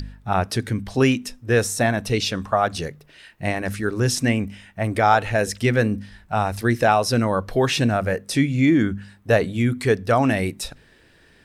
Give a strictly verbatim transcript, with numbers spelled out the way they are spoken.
uh, to complete this sanitation project. And if you're listening and God has given uh, three thousand dollars or a portion of it to you that you could donate,